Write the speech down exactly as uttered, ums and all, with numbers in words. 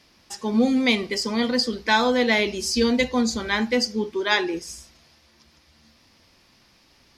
Comúnmente son el resultado de la elisión de consonantes guturales.